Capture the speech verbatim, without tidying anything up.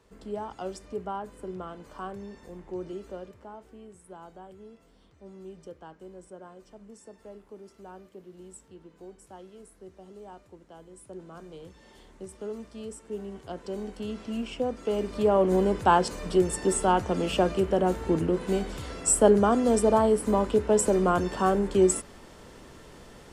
किया और उसके बाद सलमान खान उनको लेकर काफ़ी ज़्यादा ही उम्मीद जताते नजर आए। छब्बीस अप्रैल को रुसलान के रिलीज़ की रिपोर्ट्स आई है। इससे पहले आपको बता दें सलमान ने इस फिल्म की स्क्रीनिंग अटेंड की, टी शर्ट पेयर किया। उन्होंने पैच जींस के साथ हमेशा की तरह कूल लुक में सलमान नजर आए। इस मौके पर सलमान खान के